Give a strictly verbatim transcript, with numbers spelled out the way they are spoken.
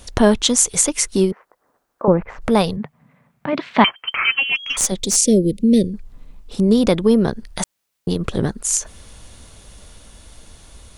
purchase is excused or explained by the fact that so to sew with men, he needed women as implements.